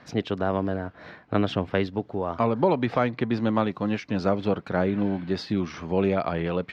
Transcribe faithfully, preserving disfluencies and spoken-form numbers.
niečo dávame na, na našom Facebooku. A... Ale bolo by fajn, keby sme mali konečne za vzor krajinu, kde si už volia aj lepšie